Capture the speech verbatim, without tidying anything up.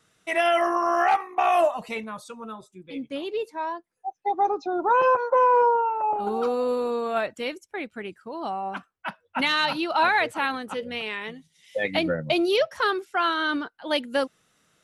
Rumble. Okay, now someone else do baby. And baby talk. Let's get ready to rumble. Ooh, Dave's pretty pretty cool. Now you are a talented man. Thank you and, very much. And you come from like the